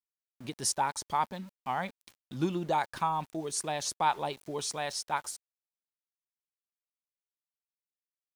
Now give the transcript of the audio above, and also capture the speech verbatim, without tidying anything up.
get the stocks popping. All right. Lulu.com forward slash spotlight forward slash stocks